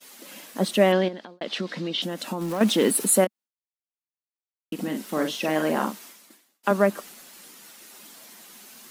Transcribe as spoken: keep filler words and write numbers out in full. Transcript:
Australian Electoral Commissioner Tom Rogers said for Australia. A rec-